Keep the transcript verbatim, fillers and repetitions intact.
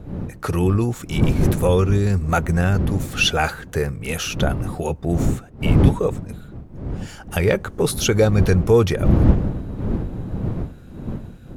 królów i ich dwory, magnatów, szlachtę, mieszczan, chłopów i duchownych. A jak postrzegamy ten podział?